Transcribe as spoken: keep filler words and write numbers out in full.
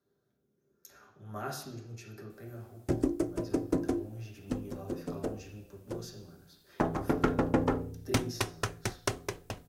O máximo de motivo que eu tenho é roupa, mas ela vai estar longe de mim e ela vai ficar longe de mim por duas semanas. Eu vou ficar três semanas.